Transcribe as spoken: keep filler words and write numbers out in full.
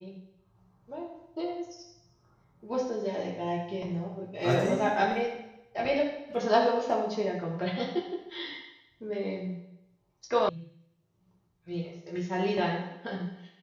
Y bueno, es gustos ya de cada quien, ¿no? Porque, ¿A eh, o sea, ti? a mí, a mí en lo personal me gusta mucho ir a comprar. Me, es como mi, mi, este, mi salida, ¿no?